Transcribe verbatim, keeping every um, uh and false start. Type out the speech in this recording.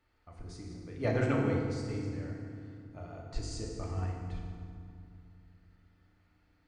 uh, for the season. But yeah, there's no way he stays there uh, to sit behind